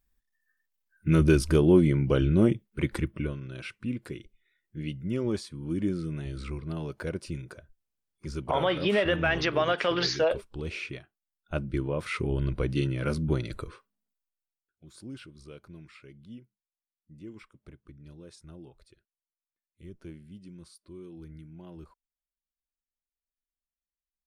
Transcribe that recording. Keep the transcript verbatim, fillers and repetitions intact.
Над изголовьем больной, прикрепленная шпилькой, виднелась вырезанная из журнала картинка, изображавшая человека в плаще, отбивавшего нападение разбойников. Услышав за окном шаги, девушка приподнялась на локте. И это, видимо, стоило немалых